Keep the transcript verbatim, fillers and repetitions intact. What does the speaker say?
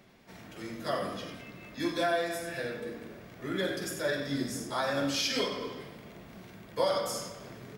to encourage you. You guys have brilliantest ideas, I am sure, but